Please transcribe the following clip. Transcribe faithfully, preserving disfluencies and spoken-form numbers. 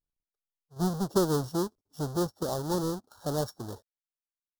Vizitörünüzü zilbesti almanın خلاص كده